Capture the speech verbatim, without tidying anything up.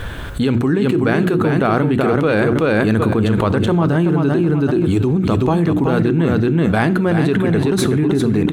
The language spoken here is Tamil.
என் பிள்ளைக்கு பேங்க் அக்கௌண்ட் ஆரம்பிக்கிறப்ப எனக்கு கொஞ்சம் பதற்றமா தான் இருந்தது இருந்தது எதுவும் தப்பாயிடக்கூடாதுன்னு அதுன்னு பேங்க் மேனேஜர் கிட்ட சொல்லிட்டு இருந்தேன்.